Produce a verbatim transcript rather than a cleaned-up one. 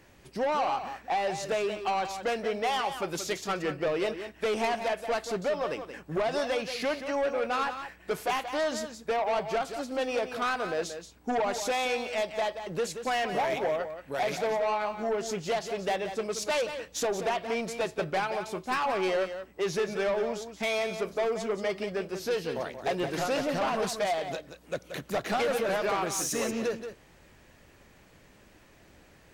draw as they are spending now for the six hundred billion dollars. They have that flexibility. Whether they should do it or not, the fact is there are just as many economists who are saying that this plan won't work right. as there are who are suggesting that it's a mistake. So that means that the balance of power here is in those hands of those who are making the decisions. Right. And the, the decision by the Fed, the, the, the, the Congress would have to rescind